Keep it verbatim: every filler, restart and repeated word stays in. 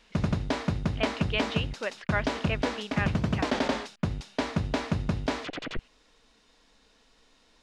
and to Genji, who had scarcely ever been out of the capital.